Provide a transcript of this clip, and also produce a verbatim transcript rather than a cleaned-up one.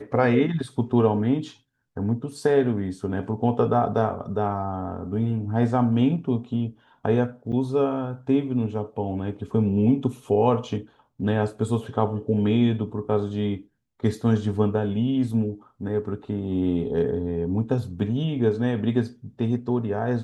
Para eles, culturalmente, é muito sério isso, né? Por conta da, da, da- do enraizamento que a Yakuza teve no Japão, né? Que foi muito forte, né? As pessoas ficavam com medo por causa de questões de vandalismo, né? Porque é, muitas brigas, né? Brigas territoriais